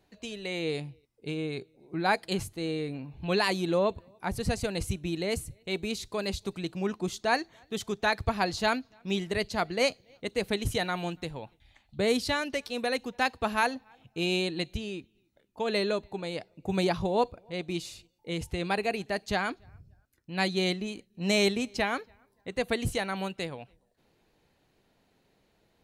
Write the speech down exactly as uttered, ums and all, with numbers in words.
eh, ulak este molayilop asociaciones civiles ebish con estuklik mulkustal tushkutak pahalsham Mildred Chable este Feliciana Montejo beishan te kimbela kutak pahal eh, leti kolelop kumeyahop ebish este Margarita Cham Nayeli Nelly Cham este Feliciana Montejo